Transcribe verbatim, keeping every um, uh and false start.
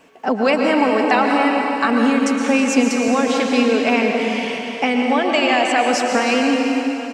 With him or without him, I'm here to praise you and to worship you. And and one day as I was praying,